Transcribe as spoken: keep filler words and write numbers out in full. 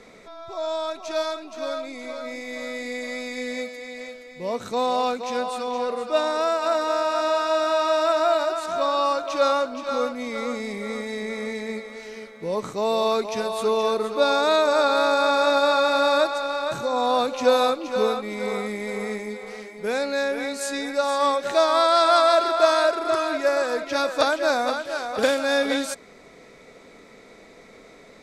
پاکم کنید با خاک تربت، خاکم کنید با خاک تربت، خاکم کنید. بنویسید آخر بر روی کفنم، بنویسید